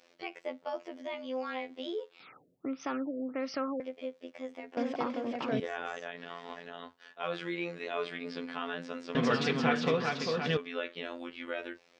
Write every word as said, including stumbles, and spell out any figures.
pick the both of them you want to be. And sometimes they're so hard to pick because they're both awful choices. Yeah, I, I know, I know. I was reading the, I was reading some comments on some of our TikTok posts, and it would be like, you know, would you rather